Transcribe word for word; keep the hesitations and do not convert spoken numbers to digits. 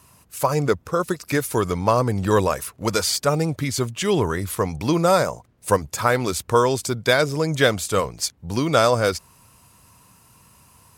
Find the perfect gift for the mom in your life with a stunning piece of jewelry from Blue Nile. From timeless pearls to dazzling gemstones, Blue Nile has